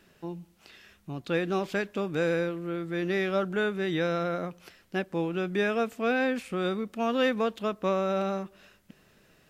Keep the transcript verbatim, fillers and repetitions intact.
Entrez dans cette auberge, venez à bleu veillard, d'un pot de bière fraîche, vous prendrez votre part.